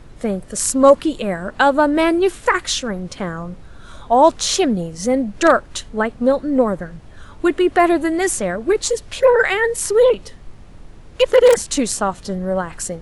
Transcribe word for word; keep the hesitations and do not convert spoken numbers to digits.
Think the smoky air of a manufacturing town, all chimneys and dirt like Milton Northern, would be better than this air, which is pure and sweet, if it is too soft and relaxing.